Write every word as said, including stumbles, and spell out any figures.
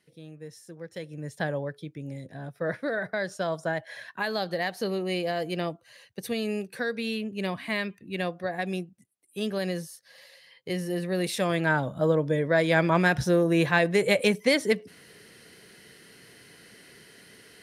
taking this we're taking this title, we're keeping it uh for, for ourselves. I I loved it, absolutely. Uh you know, between Kirby, you know, Hemp, you know, I mean, England is is is really showing out a little bit, right? Yeah, I'm I'm absolutely high. If this if